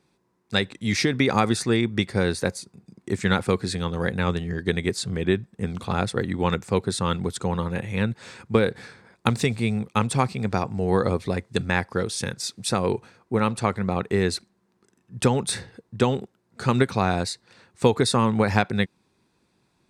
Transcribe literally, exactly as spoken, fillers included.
like you should be, obviously, because that's, if you're not focusing on the right now, then you're going to get submitted in class, right? You want to focus on what's going on at hand. But I'm thinking, I'm talking about more of like the macro sense. So what I'm talking about is don't, don't come to class, focus on what happened to